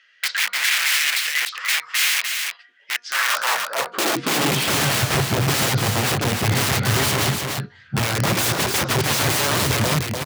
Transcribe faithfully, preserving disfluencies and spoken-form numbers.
It's a, a pretty